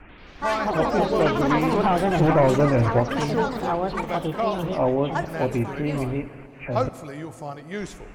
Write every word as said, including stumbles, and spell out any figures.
Hopefully you'll find it useful.